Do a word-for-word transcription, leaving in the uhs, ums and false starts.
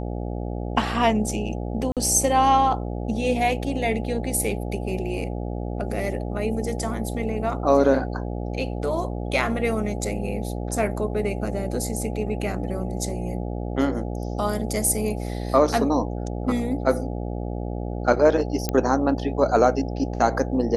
हाँ जी। दूसरा ये है कि लड़कियों की सेफ्टी के लिए, अगर वही मुझे चांस मिलेगा, और एक तो कैमरे होने चाहिए, सड़कों पे देखा जाए तो सीसीटीवी कैमरे होने चाहिए। हम्म और जैसे और अब सुनो, हम्म अग, अगर इस प्रधानमंत्री को अलादीन की ताकत मिल